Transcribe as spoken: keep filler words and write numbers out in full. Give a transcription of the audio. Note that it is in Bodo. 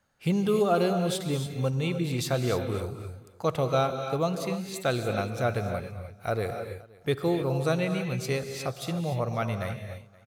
हिन्दू आरो मुस्लिम मोन्नै बिजिरसालियावबो, कथकआ गोबांसिन स्टाइलगोनां जादोंमोन आरो बेखौ रंजानायनि मोनसे साबसिन महर मानिनाय।